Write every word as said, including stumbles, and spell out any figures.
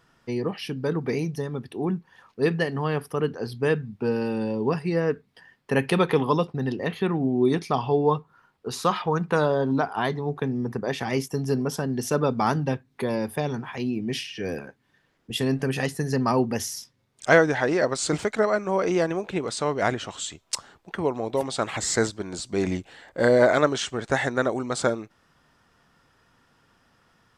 ما يروحش بباله بعيد زي ما بتقول، ويبدأ إن هو يفترض أسباب آه، وهي تركبك الغلط من الآخر، ويطلع هو الصح، وأنت لأ عادي ممكن ما تبقاش عايز تنزل مثلا لسبب عندك آه، فعلا حقيقي، مش مش إن أنت مش عايز تنزل معاه وبس. ايوه دي حقيقة، بس الفكرة بقى ان هو ايه، يعني ممكن يبقى السبب عالي شخصي، ممكن يبقى الموضوع مثلا حساس بالنسبة لي. آه انا مش مرتاح ان انا اقول مثلا